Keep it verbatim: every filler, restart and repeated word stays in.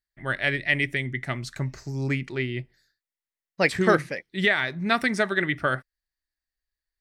where anything becomes completely like too, perfect. Yeah, nothing's ever going to be perfect.